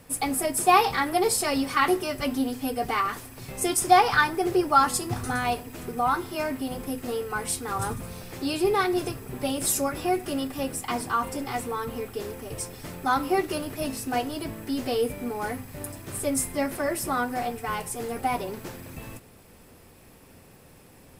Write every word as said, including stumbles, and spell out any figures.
And so today I'm going to show you how to give a guinea pig a bath. So today I'm going to be washing my long-haired guinea pig named Marshmallow. You do not need to bathe short-haired guinea pigs as often as long-haired guinea pigs. Long-haired guinea pigs might need to be bathed more since their fur is longer and drags in their bedding.